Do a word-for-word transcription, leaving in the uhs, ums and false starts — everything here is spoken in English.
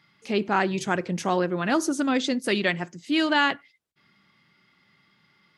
keeper, you try to control everyone else's emotions so you don't have to feel that.